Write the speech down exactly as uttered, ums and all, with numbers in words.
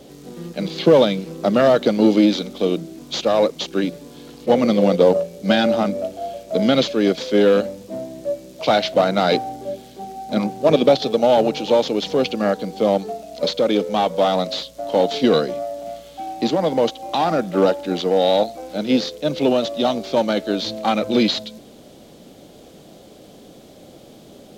and thrilling American movies include Starlit Street, Woman in the Window, Manhunt, The Ministry of Fear, Clash by Night, and one of the best of them all, which was also his first American film, a study of mob violence called Fury. He's one of the most honored directors of all, and he's influenced young filmmakers on at least